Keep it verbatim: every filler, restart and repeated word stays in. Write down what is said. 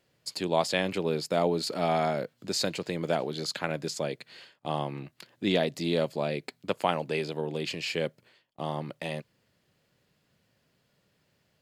to Los Angeles, that was uh, the central theme of that was just kind of this like um, the idea of like the final days of a relationship um, and